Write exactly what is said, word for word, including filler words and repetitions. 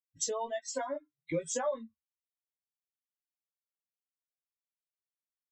Until next time, good selling.